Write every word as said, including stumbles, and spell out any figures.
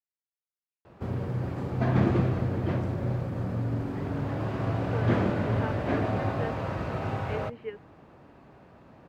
Esses dias